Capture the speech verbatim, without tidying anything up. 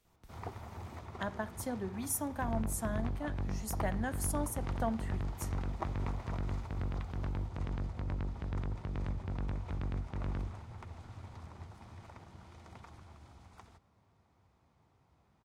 À partir de huit cent quarante-cinq jusqu'à neuf cent septante-huit.